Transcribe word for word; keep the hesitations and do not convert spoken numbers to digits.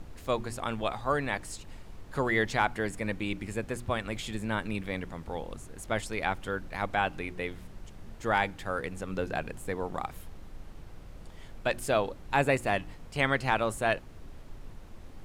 focus on what her next career chapter is going to be, because at this point, like, she does not need Vanderpump Rules, especially after how badly they've dragged her in some of those edits. They were rough. But so, as I said, Tamara Tattleset